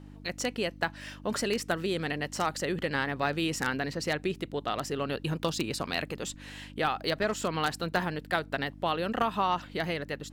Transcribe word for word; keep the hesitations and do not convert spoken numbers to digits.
Et sekin, että onko se listan viimeinen, että saako se yhden äänen vai viisi ääntä, niin se siellä Pihtiputaalla silloin on ihan tosi iso merkitys. Ja, ja perussuomalaiset on tähän nyt käyttäneet paljon rahaa, ja heillä tietysti